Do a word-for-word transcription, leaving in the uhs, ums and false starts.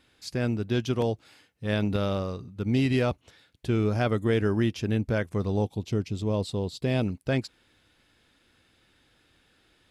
extend the digital and uh, the media to have a greater reach and impact for the local church as well. So, Stan, thanks.